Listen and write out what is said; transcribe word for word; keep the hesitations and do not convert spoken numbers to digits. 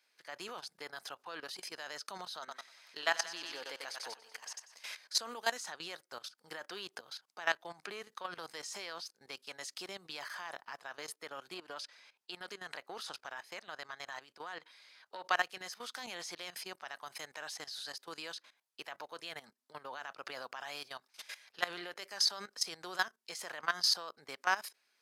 significativos de nuestros pueblos y ciudades como son las bibliotecas públicas. Son lugares abiertos, gratuitos, para cumplir con los deseos de quienes quieren viajar a través de los libros y no tienen recursos para hacerlo de manera habitual, o para quienes buscan el silencio para concentrarse en sus estudios y tampoco tienen un lugar apropiado para ello. Las bibliotecas son, sin duda, ese remanso de paz